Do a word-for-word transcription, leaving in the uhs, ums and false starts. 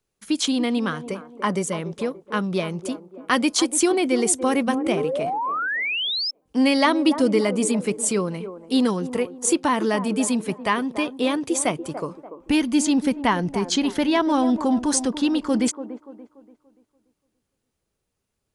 Officine animate, ad esempio, ambienti, ad eccezione delle spore batteriche. Nell'ambito della disinfezione, inoltre, si parla di disinfettante e antisettico. Per disinfettante ci riferiamo a un composto chimico des-